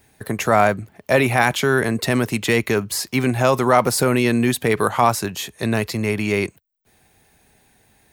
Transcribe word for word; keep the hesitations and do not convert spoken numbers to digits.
American tribe, Eddie Hatcher and Timothy Jacobs, even held the Robisonian newspaper hostage in nineteen eighty-eight.